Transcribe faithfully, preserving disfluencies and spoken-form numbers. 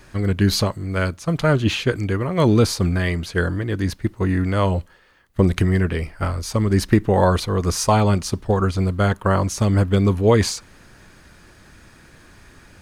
I'm going to do something that sometimes you shouldn't do, but I'm going to list some names here. Many of these people you know from the community. Uh, some of these people are sort of the silent supporters in the background. Some have been the voice